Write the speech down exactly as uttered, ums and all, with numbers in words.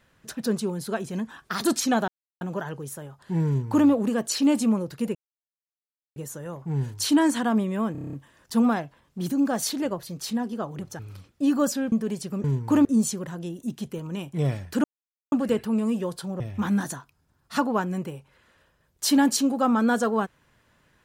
철전지 원수가 이제는 아주 친하다는 걸 알고 있어요. 음. 그러면 우리가 친해지면 어떻게 되겠어요? 음. 친한 사람이면 정말 믿음과 신뢰가 없인 친하기가 어렵잖아요. 음. 이것을 분들이 지금 음. 그런 인식을 하기 있기 때문에 예. 트럼프 대통령이 요청으로 예. 만나자 하고 왔는데 친한 친구가 만나자고